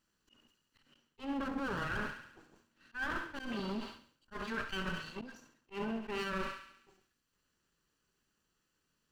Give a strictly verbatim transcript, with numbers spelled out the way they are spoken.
In the war, how many of your enemies in their